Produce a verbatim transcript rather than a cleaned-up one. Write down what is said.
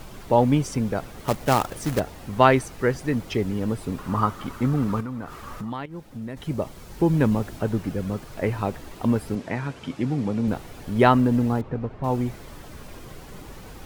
ꯄꯥꯎꯃꯤꯁꯤꯡꯗ ꯍꯞꯇꯥ ꯑꯁꯤꯗ ꯚꯥꯏꯁ ꯄ꯭ꯔꯦꯁꯤꯗꯦꯟꯠ ꯆꯦꯅꯤ ꯑꯃꯁꯨꯡ ꯃꯍꯥꯛꯀꯤ ꯏꯃꯨꯡ ꯃꯅꯨꯡꯅ ꯃꯥꯌꯣꯛꯅꯈꯤꯕ ꯄꯨꯝꯅꯃꯛ ꯑꯗꯨꯒꯤꯗꯃꯛ ꯑꯩꯍꯥꯛ ꯑꯃꯁꯨꯡ ꯑꯩꯍꯥꯛꯀꯤ ꯏꯃꯨꯡ ꯃꯅꯨꯡꯅ ꯌꯥꯝꯅ ꯅꯨꯡꯉꯥꯏꯇꯕ ꯐꯥꯎꯏ꯫